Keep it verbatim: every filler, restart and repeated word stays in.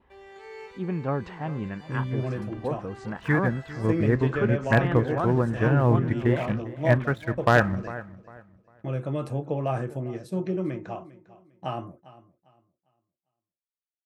Even D'Artagnan and Athos and Porthos and Aramis will be able to meet medical school and general education entrance requirements. 我哋咁樣禱告啦，係奉耶穌基督名求，阿門。